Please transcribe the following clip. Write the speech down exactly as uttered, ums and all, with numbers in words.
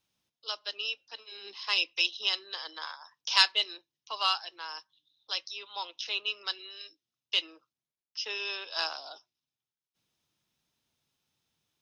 แล้วบัดนี้เพิ่นให้ไปเรียนอันน่ะ cabin เพราะว่าอันน่ะ like you มอง training มันเป็นคือเอ่อ